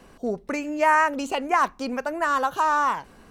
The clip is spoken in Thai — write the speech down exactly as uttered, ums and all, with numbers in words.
หูปริงย่างดิฉันอยากกินมาตั้งนานแล้วค่ะ